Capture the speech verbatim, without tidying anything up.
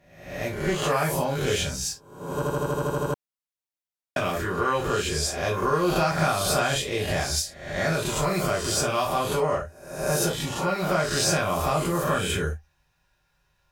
Angry Cry Home Cushions. And off your Burrow purchase at burrow.com slash ACAST. And up to twenty-five percent off outdoor. That's up to twenty-five percent off outdoor furniture.